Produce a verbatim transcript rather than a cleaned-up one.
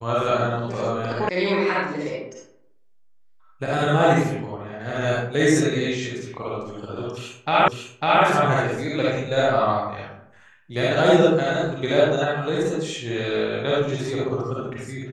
وهذا أنا متأمل. كان يوم الأحد اللي فات. لا أنا مالي في الكورة، يعني أنا ليس لي أي شيء في كرة القدم. أعرف أعرف عنها كثير لكن لا أراها يعني، لأن أيضا أنا بلادنا نحن ليست لا توجد فيها كرة قدم كثير.